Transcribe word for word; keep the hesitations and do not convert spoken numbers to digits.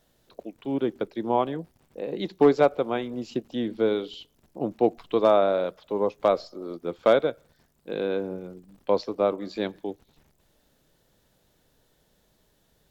de cultura e património, e depois há também iniciativas um pouco por, toda a, por todo o espaço da feira. Posso dar o exemplo